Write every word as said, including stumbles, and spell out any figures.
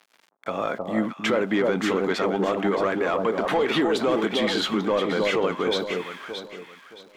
Uh, you try to be a ventriloquist. I will not do it right now. But the point here is not that Jesus was not a ventriloquist.